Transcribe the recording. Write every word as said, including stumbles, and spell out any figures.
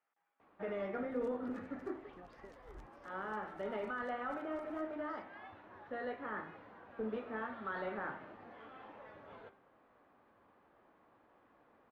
คะแนนก็ไม่รู้อ่าไหนๆมาแล้วไม่ได้ไม่ได้ไม่ได้เชิญเลยค่ะคุณบิ๊กคะมาเลยค่ะ